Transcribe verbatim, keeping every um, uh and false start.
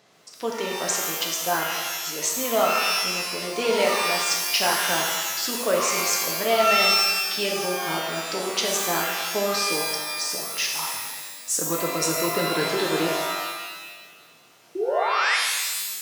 Potem pa se bo čez dan zjasnilo in v ponedeljek nas čaka suho jesensko vreme, kjer bo pa nato čez dan povsod sončno. Se bodo pa zato temperature verjetno